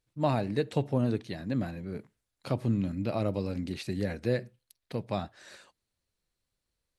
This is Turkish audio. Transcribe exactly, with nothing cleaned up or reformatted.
Mahallede top oynadık yani, değil mi? Hani böyle kapının önünde arabaların geçtiği yerde topa.